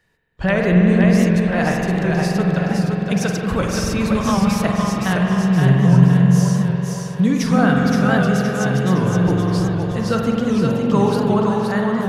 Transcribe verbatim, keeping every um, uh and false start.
Play the new six-player activity Sundice, exotic quests, seasonal armor sets, and ornaments. New trams, transit, and normal books, exotic evil, ghost, and